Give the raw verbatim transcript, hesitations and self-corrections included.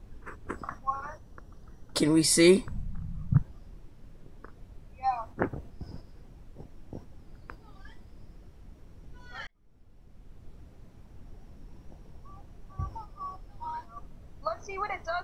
What? Can we see? Yeah. Let's see what it does.